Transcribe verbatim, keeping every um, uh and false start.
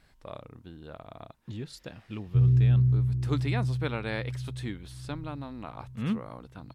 via... Just det, Love Hultén. Hultén som spelade X tvåtusen bland annat, mm. tror jag, och lite annat.